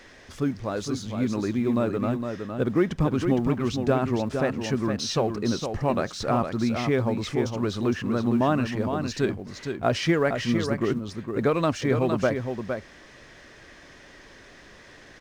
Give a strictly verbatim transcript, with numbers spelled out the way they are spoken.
Food players, this is Unilever, you'll know the name. They've agreed to publish more rigorous data on fat and sugar and salt in its products after the shareholders forced a resolution. They were minor shareholders too. Uh, Share Action is the group. They got enough shareholder back.